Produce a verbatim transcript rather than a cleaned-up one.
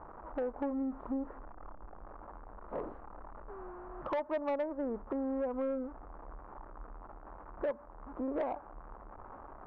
แล้วกูมีคิดคบกันมาตั้งสี่ปีอะมึงกับกิ๊กอะ